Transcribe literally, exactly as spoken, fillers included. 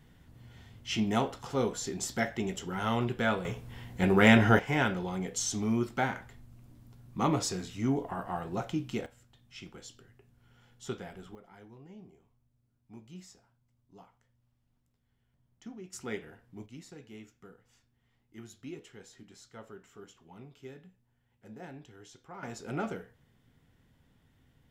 She knelt close, inspecting its round belly, and ran her hand along its smooth back. "Mama says you are our lucky gift," she whispered, "so that is what I will name you. Mugisa, luck." Two weeks later, Mugisa gave birth. It was Beatrice who discovered first one kid, and then, to her surprise, another.